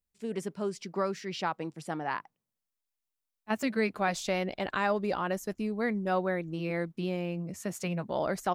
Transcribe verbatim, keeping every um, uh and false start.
food as opposed to grocery shopping for some of that? That's a great question. And I will be honest with you, we're nowhere near being sustainable or self